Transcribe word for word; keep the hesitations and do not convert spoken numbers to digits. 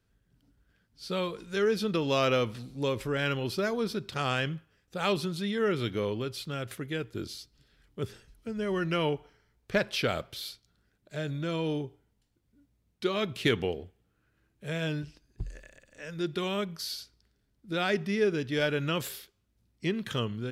So there isn't a lot of love for animals. That was a time, thousands of years ago, let's not forget this, when there were no pet shops and no dog kibble. And, and the dogs, the idea that you had enough income that